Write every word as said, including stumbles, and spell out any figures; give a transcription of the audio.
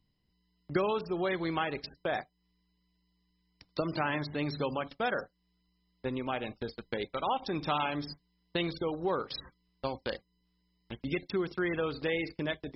goes the way we might expect. Sometimes things go much better than you might anticipate, but oftentimes things go worse, don't they? If you get two or three of those days connected